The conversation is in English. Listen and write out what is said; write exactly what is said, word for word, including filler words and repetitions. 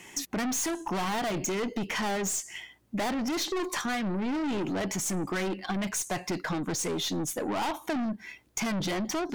But I'm so glad I did, because that additional time really led to some great unexpected conversations that were often tangential,